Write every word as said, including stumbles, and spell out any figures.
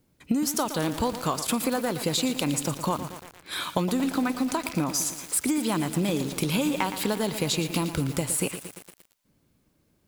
Nu startar en podcast från Philadelphia kyrkan i Stockholm. Om du vill komma i kontakt med oss, skriv gärna ett mejl till hej at philadelphia kyrkan punkt se.